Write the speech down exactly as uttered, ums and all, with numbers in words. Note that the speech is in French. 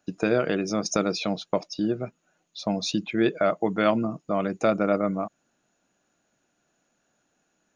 universitaires et les installations sportives sont situées à Auburn dans l'État d'Alabama.